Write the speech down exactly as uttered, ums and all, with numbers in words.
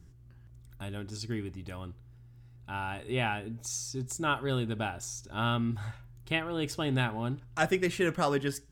I don't disagree with you, Dylan. Uh, yeah, it's it's not really the best. Um, can't really explain that one. I think they should have probably just